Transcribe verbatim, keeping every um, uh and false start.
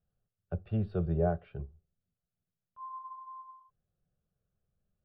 a piece of the action.